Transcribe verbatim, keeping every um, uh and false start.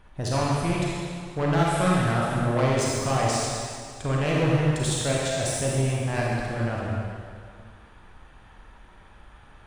His own feet were not firm enough in the ways of Christ to enable him to stretch a steadying hand to another.